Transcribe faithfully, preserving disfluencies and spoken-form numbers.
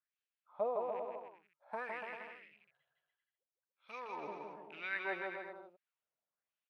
Ho, hey, ho,